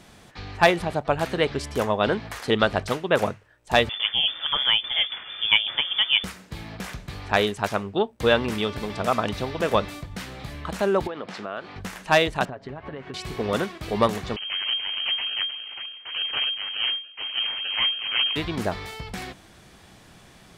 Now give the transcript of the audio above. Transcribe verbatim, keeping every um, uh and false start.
사천백사십팔 하트레이크 시티 영화관은 칠만 사천구백 원, 사천사백삼십구 고양이 미용 자동차가 만 이천구백 원, 카탈로그에는 없지만 사천사백사십칠 하트레이크 시티 공원은 오만 구천 원입니다.